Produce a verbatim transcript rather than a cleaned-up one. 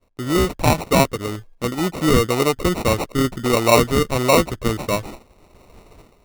The rules passed rapidly, and each year the little princess grew to be a larger and larger princess.